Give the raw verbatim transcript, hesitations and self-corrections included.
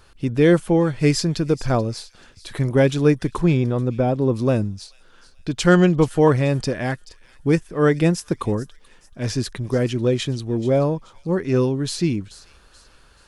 He therefore hastened to the palace to congratulate the queen on the Battle of Lens, determined beforehand to act with or against the court, as his congratulations were well or ill received.